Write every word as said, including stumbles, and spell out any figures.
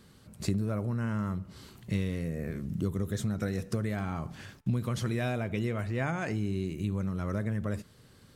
Sin duda alguna, eh, yo creo que es una trayectoria muy consolidada la que llevas ya y, y bueno, la verdad que me parece